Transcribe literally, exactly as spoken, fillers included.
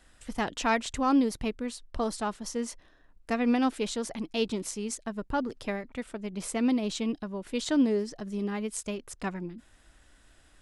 without charge to all newspapers, post offices, governmental officials, and agencies of a public character for the dissemination of official news of the United States government.